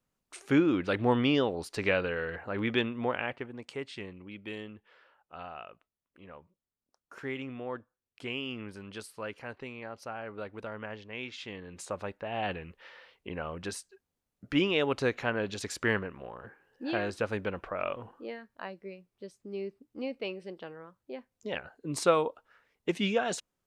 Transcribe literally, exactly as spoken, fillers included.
food, like more meals together. Like we've been more active in the kitchen. We've been, uh, you know, creating more games and just like kind of thinking outside, like with our imagination and stuff like that. And, you know, just being able to kind of just experiment more yeah. has definitely been a pro. Yeah, I agree. Just new new things in general. Yeah. Yeah. And so if you guys